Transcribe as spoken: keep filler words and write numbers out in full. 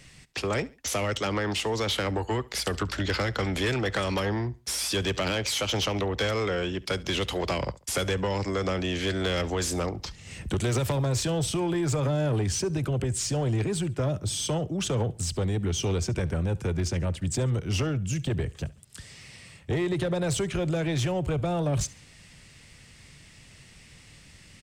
plein. Ça va être la même chose à Sherbrooke. C'est un peu plus grand comme ville, mais quand même, s'il y a des parents qui cherchent une chambre d'hôtel, euh, il est peut-être déjà trop tard. Ça déborde là, dans les villes avoisinantes. Toutes les informations sur les horaires, les sites des compétitions et les résultats sont ou seront disponibles sur le site Internet des cinquante-huitièmes Jeux du Québec. Et les cabanes à sucre de la région préparent leur